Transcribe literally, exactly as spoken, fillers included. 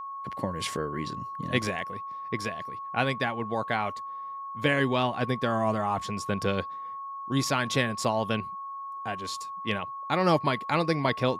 Cup corners for a reason. You know? Exactly. Exactly. I think that would work out very well. I think there are other options than to re-sign Chandon Sullivan. I just, you know, I don't know if Mike, I don't think Mike Hilton